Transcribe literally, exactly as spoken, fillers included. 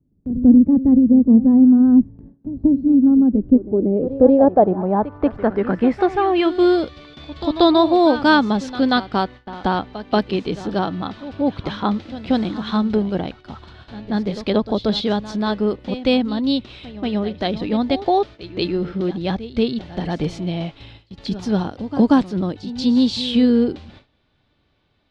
一人語りでございます。私今まで結構ね、一人語りもやってきたというか、ゲストさんを呼ぶことの方がまあ少なかったわけですが、まあ、多くて半去年が半分ぐらいかなんですけど、今年はつなぐをテーマに、まあ、呼びたい人呼んでこうっていう風にやっていったらですね、実はごがつのいち、に週